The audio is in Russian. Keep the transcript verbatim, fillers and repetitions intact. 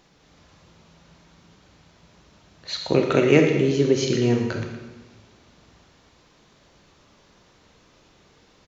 сколько лет лизе василенко